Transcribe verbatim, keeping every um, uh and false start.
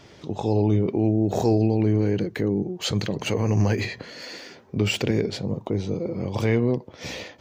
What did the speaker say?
o Raul Oliveira, que é o central que joga no meio dos três, é uma coisa horrível.